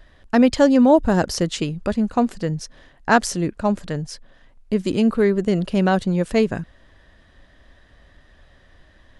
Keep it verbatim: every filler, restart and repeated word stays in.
"I may tell you more, perhaps," said she, "but in confidence, absolute confidence, if the inquiry within came out in your favour."